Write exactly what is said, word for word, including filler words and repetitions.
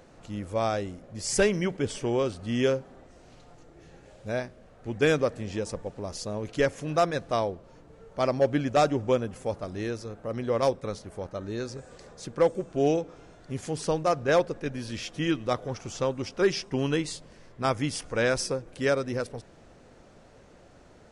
que vai de cem mil pessoas dia, né, podendo atingir essa população, e que é fundamental para a mobilidade urbana de Fortaleza, para melhorar o trânsito de Fortaleza, se preocupou em função da Delta ter desistido da construção dos três túneis na Via Expressa, que era de responsabilidade